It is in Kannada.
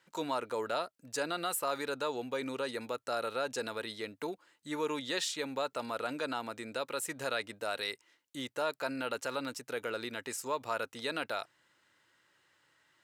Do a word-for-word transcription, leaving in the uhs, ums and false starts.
ಕುಮಾರ್ ಗೌಡ, ಜನನ ಸಾವಿರದ ಒಂಬೈನೂರ ಎಂಬತ್ತಾರರ ಜನವರಿ ಎಂಟು, ಇವರು ಯಶ್ ಎಂಬ ತಮ್ಮ ರಂಗನಾಮದಿಂದ ಪ್ರಸಿದ್ಧರಾಗಿದ್ದಾರೆ. ಈತ ಕನ್ನಡ ಚಲನಚಿತ್ರಗಳಲ್ಲಿ ನಟಿಸುವ ಭಾರತೀಯ ನಟ.